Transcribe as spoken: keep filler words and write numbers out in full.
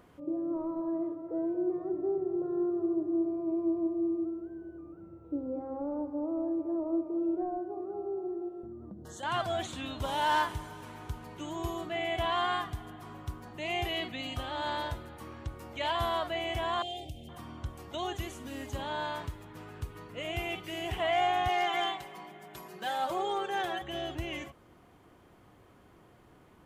शाबोशुबा तू मेरा, तेरे बिना क्या मेरा, दो जिस्म जा एक है, ना हो ना कभी।